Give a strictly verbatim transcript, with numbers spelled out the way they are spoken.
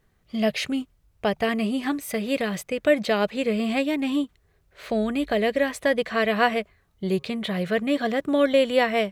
लक्ष्मी, पता नहीं हम सही रास्ते पर जा भी रहे हैं या नहीं। फोन एक अलग रास्ता दिखा रहा है, लेकिन ड्राइवर ने गलत मोड़ ले लिया है।